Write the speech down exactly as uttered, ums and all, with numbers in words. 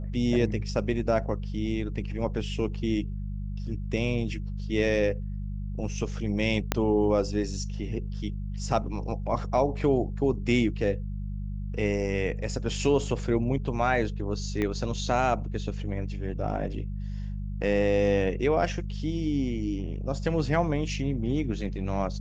terapia, tem que saber lidar com aquilo, tem que vir uma pessoa que, que entende o que é um sofrimento, às vezes, que, que sabe, algo que eu, que eu odeio, que é, é essa pessoa sofreu muito mais do que você, você não sabe o que é sofrimento de verdade. É, eu acho que nós temos realmente inimigos entre nós.